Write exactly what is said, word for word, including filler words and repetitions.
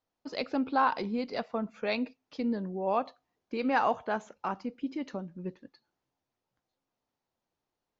Das Exemplar erhielt er von Frank Kingdon Ward, dem er auch das Artepitheton widmet.